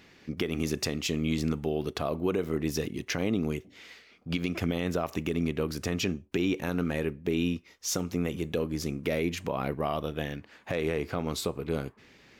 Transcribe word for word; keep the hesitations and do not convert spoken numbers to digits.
getting his attention, using the ball, the tug, whatever it is that you're training with, giving commands after getting your dog's attention, be animated, be something that your dog is engaged by rather than, hey, hey, come on, stop it.